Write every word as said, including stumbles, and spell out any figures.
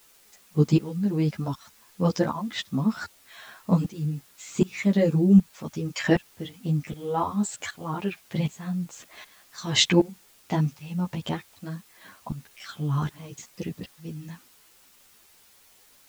der dich unruhig macht, der dir Angst macht. Und im sicheren Raum von deinem Körper, in glasklarer Präsenz, kannst du diesem Thema begegnen und Klarheit darüber gewinnen.